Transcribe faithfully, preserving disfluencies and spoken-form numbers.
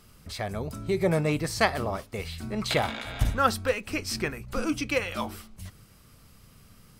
channel, you're going to need a satellite dish, and ya? Nice bit of kit, Skinny, but who'd you get it off?